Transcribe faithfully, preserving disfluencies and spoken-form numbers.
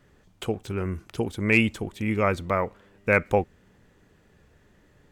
talk to them, talk to me, talk to you guys about their podcast.